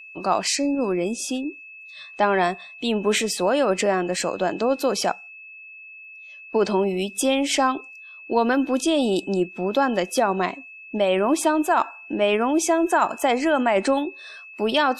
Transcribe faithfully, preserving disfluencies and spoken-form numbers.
告深入人心。当然，并不是所有这样的手段都奏效。不同于奸商，我们不建议你不断地叫卖美容香皂，美容香皂在热卖中，不要